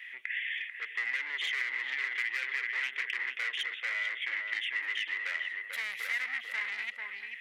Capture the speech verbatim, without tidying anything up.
Επομένως, νομίζω ότι ταιριάζει απόλυτα και με τα όσα θα συζητήσουμε σήμερα. Και χαίρομαι πολύ, πολύ.